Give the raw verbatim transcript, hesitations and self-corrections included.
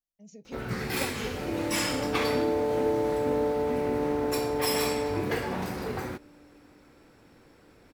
หนังสือพิมพ์ทุกวันนี้